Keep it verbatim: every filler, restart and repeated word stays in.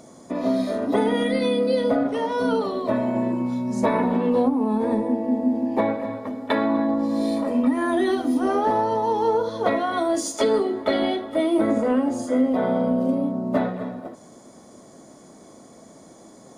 letting you go, 'cause I'm gone. And out of all the stupid things I said,